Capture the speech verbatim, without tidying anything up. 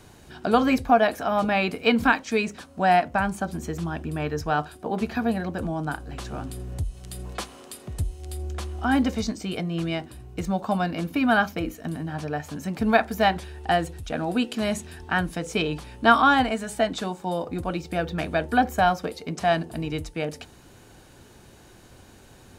A lot of these products are made in factories where banned substances might be made as well, but we'll be covering a little bit more on that later on. Iron deficiency anemia is more common in female athletes and in adolescents and can represent as general weakness and fatigue. Now, iron is essential for your body to be able to make red blood cells, which in turn are needed to be able to